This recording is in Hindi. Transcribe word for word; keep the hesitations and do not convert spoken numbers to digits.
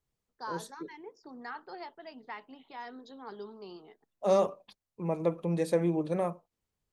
काजा उसके मैंने सुना तो है, पर एग्जैक्टली exactly क्या है मुझे मालूम नहीं है। अ, मतलब तुम जैसे अभी बोल रहे ना,